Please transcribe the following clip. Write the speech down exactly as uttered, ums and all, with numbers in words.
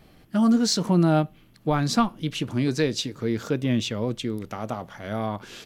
然后那个时候呢，晚上一批朋友在一起可以喝点小酒打打牌啊，